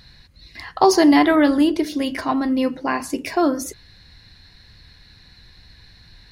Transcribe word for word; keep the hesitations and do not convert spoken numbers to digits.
Also another relatively common neoplastic cause